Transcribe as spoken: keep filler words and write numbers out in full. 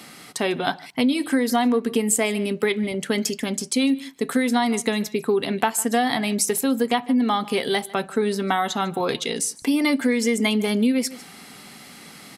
October. A new cruise line will begin sailing in Britain in twenty twenty-two. The cruise line is going to be called Ambassador and aims to fill the gap in the market left by cruise and maritime voyages. P and O Cruises named their newest